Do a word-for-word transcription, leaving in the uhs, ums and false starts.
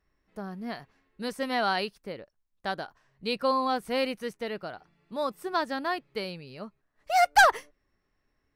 だね。娘は生きてる。ただ離婚は成立してるから、もう妻じゃないって意味よ。やった！